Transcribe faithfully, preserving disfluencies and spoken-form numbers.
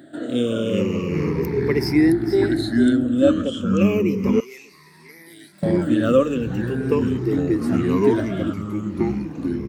eh, presidente de Unidad Popular y también coordinador del Instituto del Pensamiento y la